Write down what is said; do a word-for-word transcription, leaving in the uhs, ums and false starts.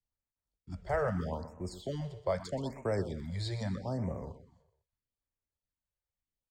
The Paramount was formed by Tommy Craven using an I M O.